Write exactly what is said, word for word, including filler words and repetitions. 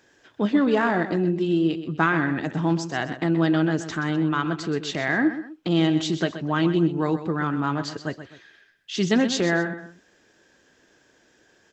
Well, here we are in the barn at the homestead, and Winona is tying Mama to a chair, and she's like winding rope around Mama to like, she's in a chair.